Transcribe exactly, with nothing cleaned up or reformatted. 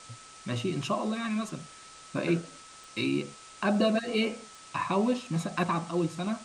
ماشي ان شاء الله يعني مثلا. فايه إيه ابدا بقى ايه احوش مثلا، اتعب اول سنه